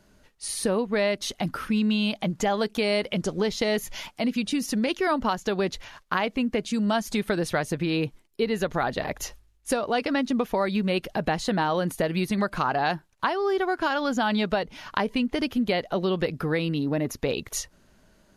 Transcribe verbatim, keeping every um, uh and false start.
So rich and creamy and delicate and delicious. And if you choose to make your own pasta, which I think that you must do for this recipe, it is a project. So like I mentioned before, you make a bechamel instead of using ricotta. I will eat a ricotta lasagna, but I think that it can get a little bit grainy when it's baked.